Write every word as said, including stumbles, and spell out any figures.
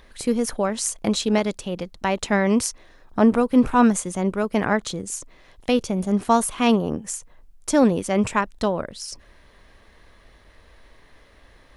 to his horse, and she meditated, by turns, on broken promises and broken arches, phaetons and false hangings, tilneys and trap doors.